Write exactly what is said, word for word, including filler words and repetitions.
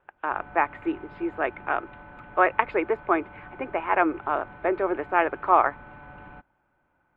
uh, back seat, and she's like, um, well, actually, at this point, I think they had him uh, bent over the side of the car.